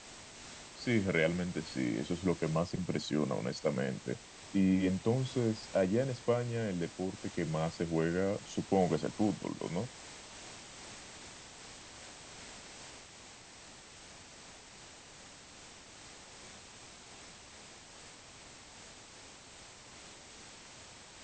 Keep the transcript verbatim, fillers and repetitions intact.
Sí, realmente sí, eso es lo que más impresiona, honestamente. Y entonces, allá en España, el deporte que más se juega, supongo que es el fútbol, ¿no?